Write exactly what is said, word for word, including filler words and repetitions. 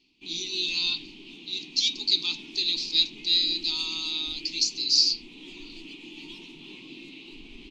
il, il tipo che batte le offerte da Christie's.